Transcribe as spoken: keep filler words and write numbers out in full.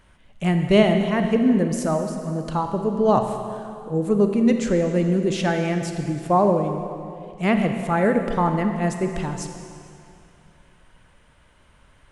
and then had hidden themselves on the top of a bluff overlooking the trail they knew the Cheyennes to be following, and had fired upon them as they passed